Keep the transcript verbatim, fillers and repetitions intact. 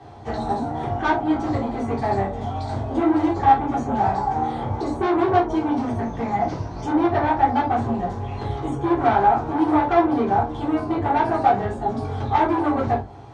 काफी अच्छे तरीके से कर रहे थे, जो मुझे काफी पसंद आया। इससे वो बच्चे भी जुड़ सकते हैं जिन्हें कला करना पसंद है। इसके द्वारा उन्हें मौका मिलेगा कि वे अपनी कला का प्रदर्शन और भी लोगों तक